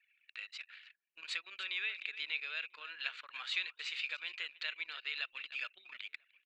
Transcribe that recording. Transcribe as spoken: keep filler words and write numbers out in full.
competencia. Un segundo nivel que tiene que ver con la formación específicamente en términos de la política pública.